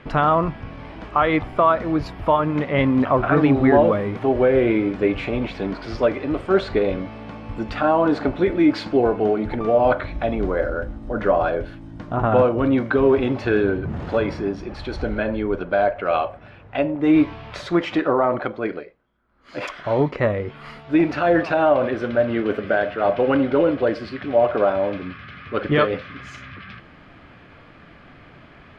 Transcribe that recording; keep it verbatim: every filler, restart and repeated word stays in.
town. I thought it was fun in a really I weird love way. The way they changed things, because like in the first game, the town is completely explorable. You can walk anywhere or drive, uh-huh. but when you go into places, it's just a menu with a backdrop, and they switched it around completely. Okay. The entire town is a menu with a backdrop, but when you go in places, you can walk around and look at yep. things.